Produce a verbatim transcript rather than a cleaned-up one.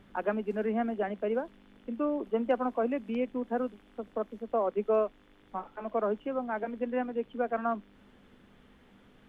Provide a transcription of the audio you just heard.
आगामी दिन में आम जापर किंतु जमी आप कहले बीए टू ठार प्रतिशत अधिक संख्याक रही आगामी दिन में आम देखा कारण